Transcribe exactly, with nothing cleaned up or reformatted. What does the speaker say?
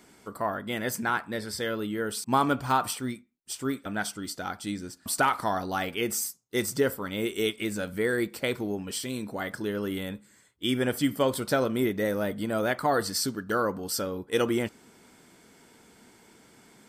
per car. Again, it's not necessarily your mom and pop street street. I'm not street stock. Jesus, stock car. Like it's it's different. It, it is a very capable machine, quite clearly. And even a few folks were telling me today, like, you know, that car is just super durable. So it'll be interesting.